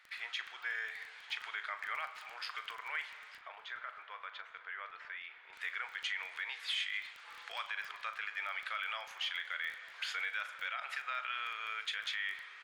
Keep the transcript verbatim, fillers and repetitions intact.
E început de, început de campionat, mulți jucători noi. Am încercat în toată această perioadă să-i integrăm pe cei nou veniți și poate rezultatele dinamicale n-au fost cele care să ne dea speranțe, dar ceea ce